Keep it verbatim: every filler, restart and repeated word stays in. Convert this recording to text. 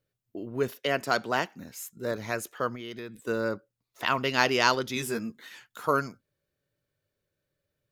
with anti-Blackness that has permeated the founding ideologies and current